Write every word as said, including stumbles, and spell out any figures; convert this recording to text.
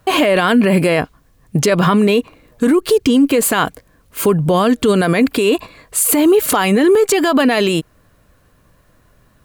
حیران رہ گیا جب ہم نے روکی ٹیم کے ساتھ فٹ بال ٹورنامنٹ کے سیمی فائنل میں جگہ بنا لی۔